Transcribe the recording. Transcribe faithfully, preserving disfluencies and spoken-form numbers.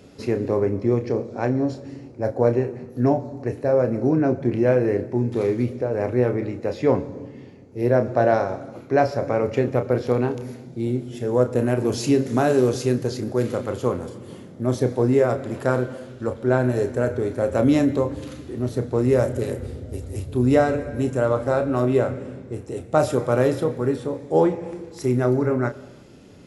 ciento veintiocho años, la cual no prestaba ninguna utilidad desde el punto de vista de rehabilitación. Eran para plaza para ochenta personas y llegó a tener doscientas, más de doscientas cincuenta personas. No se podía aplicar los planes de trato y tratamiento, no se podía este, estudiar ni trabajar, no había este, espacio para eso, por eso hoy se inaugura una